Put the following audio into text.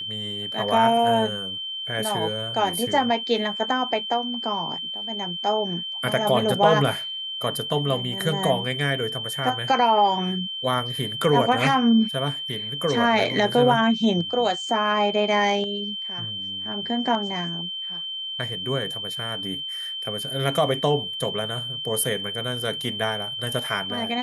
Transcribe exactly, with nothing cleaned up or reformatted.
มีภาแล้วก็วะเอ่อแพร่เนาะเชื้อก่อนที่จะหรือเชื้อมากินเราก็ต้องเอาไปต้มก่อนต้องเป็นน้ำต้มเพราะเราอ่ะแต่ก่อนไม่รู้ว่าจะต้มล่ะก่อนจะต้มเรามีเครื่องกรองนั้นง่ายๆโดยธรรมชาติไหมก็กรองวางหินกรวดนะเราก็ทใช่ปะหินกรำใช่วดอะไรพวกแล้วก็นั้นใช่ไหมวางหิอืมนกรวดทรายใดๆค่ะอืทำเครื่องกม รองน้ำค่ะอ่ะเห็นด้วยธรรมชาติดีธรรมชาติแล้วก็เอาไปต้มจบแล้วนะโปรเซสมันก็น่าจะกินได้ละน่าจะทานได้ใช่ก็